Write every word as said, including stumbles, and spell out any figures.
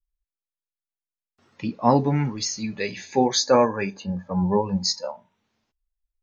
The album received a four-star rating from "Rolling Stone".